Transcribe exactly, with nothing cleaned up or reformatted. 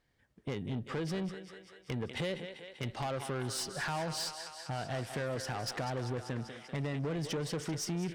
In, in prison, in the pit, in Potiphar's house, uh, at Pharaoh's house. God is with him. And then what does Joseph receive?